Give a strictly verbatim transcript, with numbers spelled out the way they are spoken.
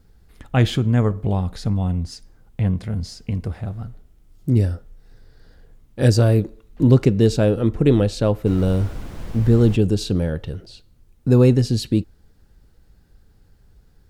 I should never block someone's entrance into heaven. Yeah. As I look at this, I, I'm putting myself in the village of the Samaritans. The way this is speaking,